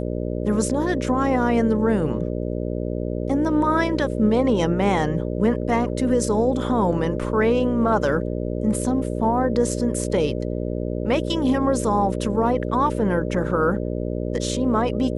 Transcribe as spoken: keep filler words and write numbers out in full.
There was not a dry eye in the room. And the mind of many a man went back to his old home and praying mother in some far distant state, making him resolve to write oftener to her that she might be